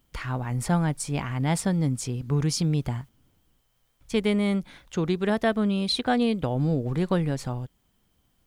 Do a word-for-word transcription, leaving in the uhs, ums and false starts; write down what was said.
다 완성하지 않았었는지 모르십니다. 제드는 조립을 하다 보니 시간이 너무 오래 걸려서